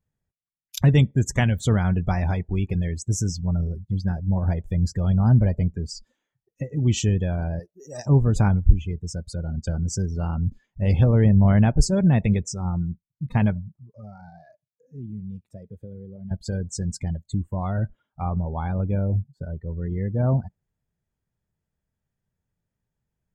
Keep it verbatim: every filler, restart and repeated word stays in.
I think it's kind of surrounded by a hype week, and there's this is one of the there's not more hype things going on, but I think this we should uh, over time appreciate this episode on its own. This is um, a Hillary and Lauren episode, and I think it's um, kind of uh, a unique type of Hillary and Lauren episode since kind of Too Far um, a while ago, so like over a year ago.